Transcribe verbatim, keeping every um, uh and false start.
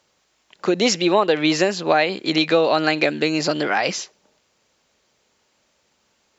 Could this be one of the reasons why illegal online gambling is on the rise?